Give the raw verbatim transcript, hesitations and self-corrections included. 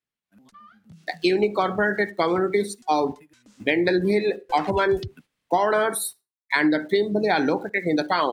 The unincorporated communities of Bendelville, Ottoman Corners, and the Trim Valley are located in the town.